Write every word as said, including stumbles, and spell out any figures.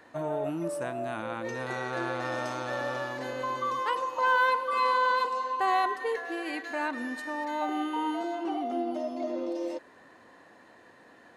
หงสง่างามอันความงามตามที่พี่พร่ำชม